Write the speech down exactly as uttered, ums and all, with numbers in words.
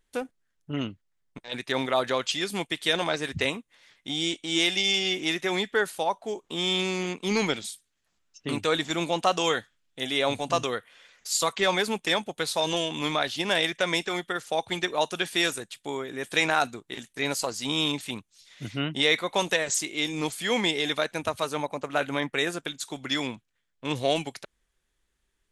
Hum. Ele tem um grau de autismo pequeno, mas ele tem. E, e ele, ele tem um hiperfoco em, em números. Sim. Então ele vira um contador. Ele é um Uhum. contador. Só que ao mesmo tempo, o pessoal não, não imagina, ele também tem um hiperfoco em de- autodefesa. Tipo, ele é treinado, ele treina sozinho, enfim. Uhum. E aí o que acontece? Ele, no filme, ele vai tentar fazer uma contabilidade de uma empresa para ele descobrir um, um rombo que